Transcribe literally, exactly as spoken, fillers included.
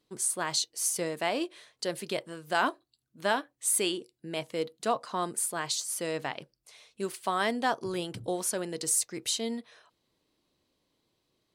slash survey. Don't forget the the, the C method dot com slash survey. You'll find that link also in the description